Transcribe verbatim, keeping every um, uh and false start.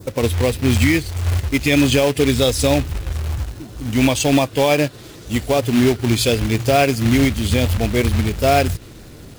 para os próximos dias e temos já autorização de uma somatória de quatro mil policiais militares, mil e duzentos bombeiros militares,